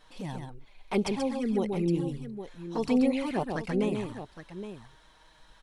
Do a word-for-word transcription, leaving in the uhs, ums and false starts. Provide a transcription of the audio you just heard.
him and tell him what you mean, holding your head up like a man.